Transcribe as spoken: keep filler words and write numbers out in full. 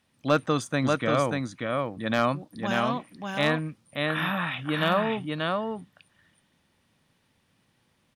let those things let go. Let those things go. You know, you well, know, well, and and uh, you know, you know.